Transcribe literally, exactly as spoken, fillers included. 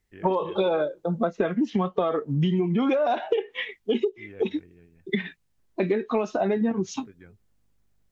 Iya, oh iya. Ke tempat servis motor bingung juga. Iya iya iya. iya. Agak kalau seandainya rusak.